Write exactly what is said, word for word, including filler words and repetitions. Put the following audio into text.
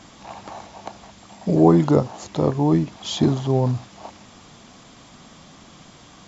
ольга второй сезон